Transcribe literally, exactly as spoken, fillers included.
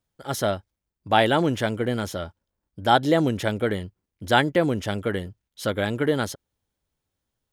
आसा, बायलां मनशांकडेन आसा, दादल्या मनशांकडेन, जाणट्या मनशांकडेन, सगळ्यांकडेन आसा.